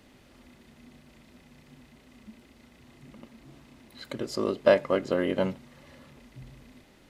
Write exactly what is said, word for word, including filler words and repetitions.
Just get it so those back legs are even.